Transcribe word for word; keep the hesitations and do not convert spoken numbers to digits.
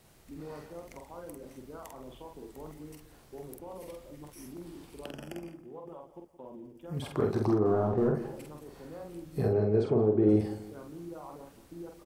لمواساة ضحايا الاعتداء على شاطئ بوندي ومطالبة المسؤولين الإسرائيليين بوضع خطة لمكافحة. Just put the glue around here, and then this one will be